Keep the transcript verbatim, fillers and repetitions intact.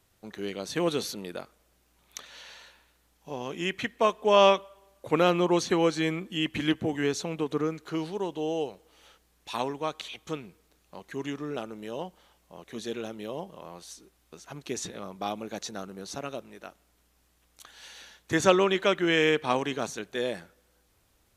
교회가 세워졌습니다. 어, 이 핍박과 고난으로 세워진 이 빌립보 교회 성도들은 그 후로도 바울과 깊은 어, 교류를 나누며 어, 교제를 하며 어, 함께 마음을 같이 나누며 살아갑니다. 데살로니가 교회에 바울이 갔을 때